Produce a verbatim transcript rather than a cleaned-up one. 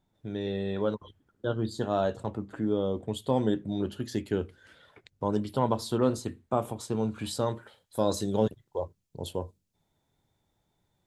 Mais ouais, non, j'espère bien réussir à être un peu plus euh, constant. Mais bon, le truc, c'est que en habitant à Barcelone, c'est pas forcément le plus simple. Enfin, c'est une grande ville, quoi, en soi.